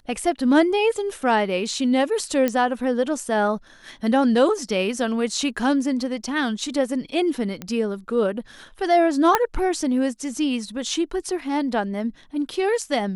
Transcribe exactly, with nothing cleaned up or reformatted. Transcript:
Except Mondays and Fridays she never stirs out of her little cell, and on those days on which she comes into the town she does an infinite deal of good, for there is not a person who is diseased but she puts her hand on them and cures them.